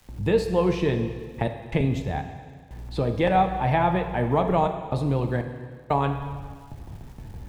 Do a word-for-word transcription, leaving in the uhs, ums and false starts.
This lotion had changed that. So I get up, I have it, I rub it on, one thousand milligrams on,